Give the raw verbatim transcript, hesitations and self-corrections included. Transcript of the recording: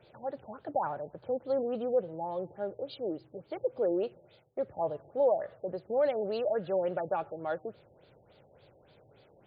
hard to talk about and potentially leave you with long-term issues, specifically your pelvic floor. So this morning we are joined by Doctor Marcy